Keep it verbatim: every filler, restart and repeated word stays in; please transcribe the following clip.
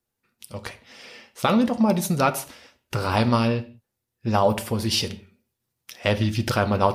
Okay. Sagen wir doch mal diesen Satz dreimal laut vor sich hin. Hä, wie, wie dreimal laut